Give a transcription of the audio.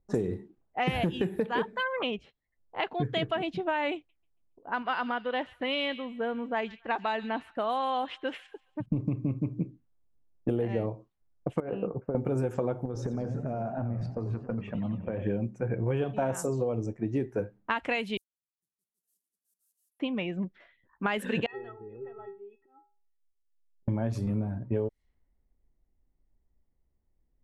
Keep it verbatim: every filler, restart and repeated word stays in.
Sei. É, exatamente. É, com o tempo a gente vai ama- amadurecendo, os anos aí de trabalho nas costas. Que É, legal. Foi, sim, foi um prazer falar com você, mas a, a minha esposa já está me chamando para janta. Eu vou jantar já. essas horas, acredita? Acredito, sim mesmo. Mas brigadão, viu, pela dica. Imagina. Eu